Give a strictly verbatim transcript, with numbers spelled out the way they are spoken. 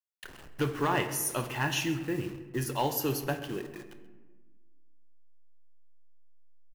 The price of cashew thinning is also speculated.